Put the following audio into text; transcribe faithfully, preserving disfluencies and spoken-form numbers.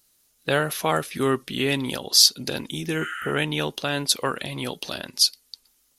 There are far fewer biennials than either perennial plants or annual plants.